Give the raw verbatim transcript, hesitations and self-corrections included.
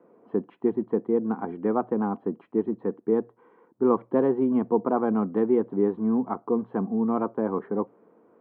set čtyřicet jedna až devatenáct set čtyřicet pět bylo v Terezíně popraveno devět vězňů a koncem února téhož roku